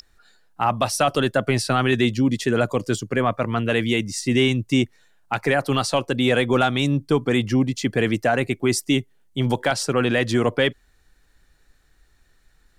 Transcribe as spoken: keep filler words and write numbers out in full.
ha abbassato l'età pensionabile dei giudici della Corte Suprema per mandare via i dissidenti, ha creato una sorta di regolamento per i giudici per evitare che questi invocassero le leggi europee.